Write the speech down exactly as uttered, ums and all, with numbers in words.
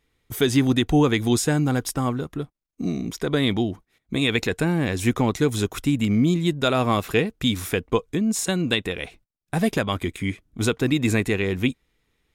Vous faisiez vos dépôts avec vos scènes dans la petite enveloppe, là? Hum, c'était bien beau. Mais avec le temps, à ce compte-là vous a coûté des milliers de dollars en frais, puis vous ne faites pas une scène d'intérêt. Avec la banque Q, vous obtenez des intérêts élevés